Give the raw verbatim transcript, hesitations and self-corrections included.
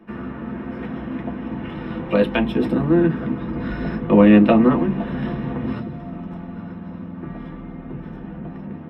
Place benches down there, away in down that way.